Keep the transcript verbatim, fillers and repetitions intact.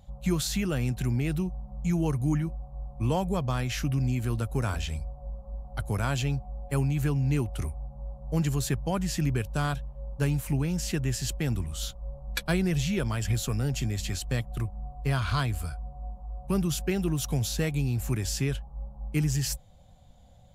que oscila entre o medo e o orgulho, logo abaixo do nível da coragem. A coragem é o nível neutro, onde você pode se libertar da influência desses pêndulos. A energia mais ressonante neste espectro é a raiva. Quando os pêndulos conseguem enfurecer, eles estão